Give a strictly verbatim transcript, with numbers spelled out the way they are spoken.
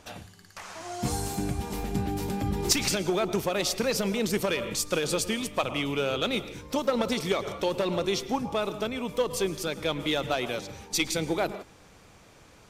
Xics en Cugat t'ofereix tres ambients diferents, tres estils per viure la nit, tot al mateix lloc, tot al mateix punt per tenir-ho tot sense canviar d'aires. Xics en Cugat.